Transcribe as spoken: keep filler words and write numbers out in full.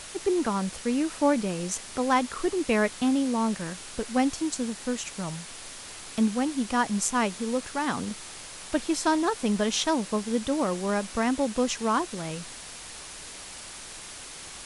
had been gone three or four days, the lad couldn't bear it any longer, but went into the first room. And when he got inside, he looked round, but he saw nothing but a shelf over the door where a bramble bush rod lay.